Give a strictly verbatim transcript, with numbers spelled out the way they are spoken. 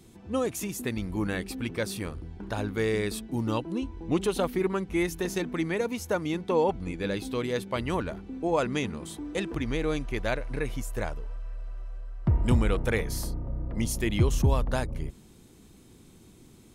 No existe ninguna explicación. ¿Tal vez un ovni? Muchos afirman que este es el primer avistamiento ovni de la historia española, o al menos el primero en quedar registrado. Número tres. Misterioso ataque.